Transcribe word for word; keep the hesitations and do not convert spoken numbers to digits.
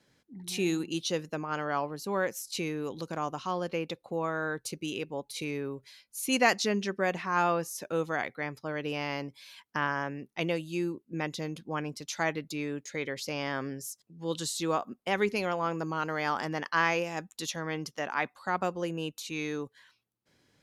mm-hmm. to each of the monorail resorts to look at all the holiday decor, to be able to see that gingerbread house over at Grand Floridian. Um, I know you mentioned wanting to try to do Trader Sam's. We'll just do all, everything along the monorail. And then I have determined that I probably need to